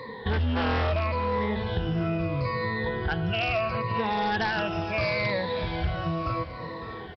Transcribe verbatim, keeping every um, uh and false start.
I never thought I'd care.